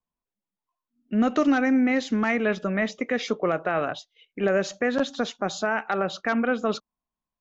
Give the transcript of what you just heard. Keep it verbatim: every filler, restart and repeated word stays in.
No tornarem més mai les domèstiques xocolatades, i la despesa es traspassà a les cambres dels